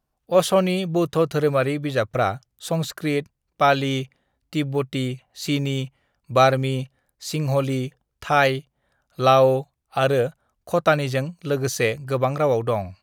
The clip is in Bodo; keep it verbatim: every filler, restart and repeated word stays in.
अश'नि बौद्ध धोरोमारि बिजाबफ्रा संस्कृत, पाली, तिब्बती, चीनी, बार्मी, सिंहली, थाई, लाओ आरो ख'टानीजों लोगोसे गोबां रावआव दं।